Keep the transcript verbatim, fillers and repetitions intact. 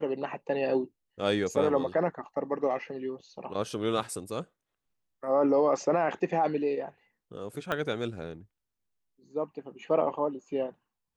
بالناحيه التانيه قوي. ايوه بس انا فاهم لو قصدي. مكانك هختار برضو عشرة مليون ال الصراحه. عشرة مليون احسن صح؟ اه اللي هو اصل انا هختفي هعمل ايه يعني. آه، مفيش حاجه تعملها يعني. بالظبط، فمش فارقه خالص يعني.